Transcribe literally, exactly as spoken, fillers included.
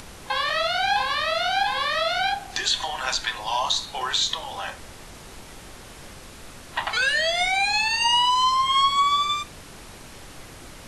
This phone has been lost or is stolen.